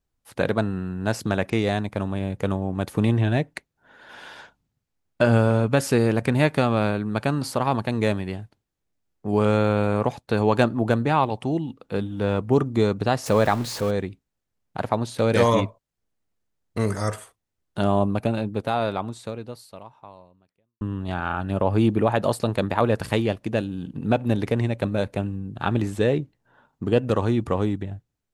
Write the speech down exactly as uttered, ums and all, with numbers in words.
تقريبا ناس ملكية يعني كانوا م- كانوا مدفونين هناك. أه بس لكن هي ك- المكان الصراحة مكان جامد يعني. ورحت هو جنب وجنبيها على طول البرج بتاع السواري، عمود السواري. عارف عمود السواري اكيد. اه. امم عارف. اه المكان بتاع العمود السواري ده الصراحة مكان يعني رهيب. الواحد اصلا كان بيحاول يتخيل كده المبنى اللي كان هنا كان كان عامل ازاي. بجد رهيب رهيب يعني.